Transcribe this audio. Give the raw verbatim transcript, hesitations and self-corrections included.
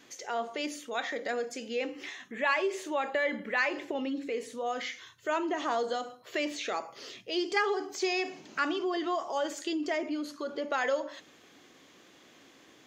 Face wash, এটা হচ্ছে গিয়ে rice water bright ফোমিং face wash from the house of face shop. এইটা হচ্ছে আমি বলবো অল স্কিন টাইপ ইউজ করতে পারো।